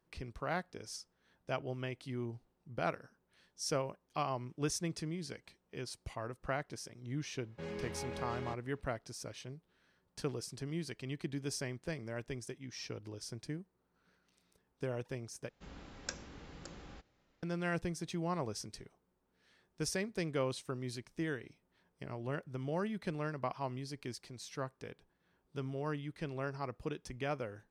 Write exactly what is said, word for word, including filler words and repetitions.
can practice that will make you better. So um, listening to music is part of practicing. You should take some time out of your practice session to listen to music. And you could do the same thing. There are things that you should listen to. There are things that... And then there are things that you want to listen to. The same thing goes for music theory. You know, learn, the more you can learn about how music is constructed, the more you can learn how to put it together